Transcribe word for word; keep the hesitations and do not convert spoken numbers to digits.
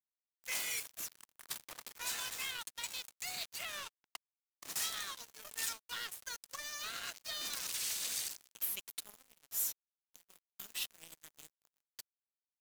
Victorious. They were ushering in a new